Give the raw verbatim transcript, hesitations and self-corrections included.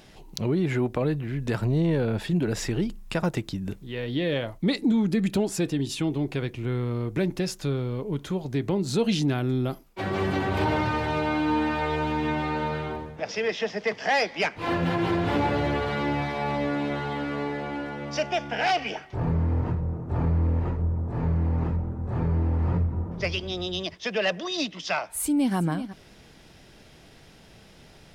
Oui, je vais vous parler du dernier euh, film de la série Karate Kid. Yeah, yeah. Mais nous débutons cette émission donc avec le blind test euh, autour des bandes originales. Merci messieurs, c'était très bien. C'était très bien. C'est de la bouillie tout ça. Cinérama. Cinérama.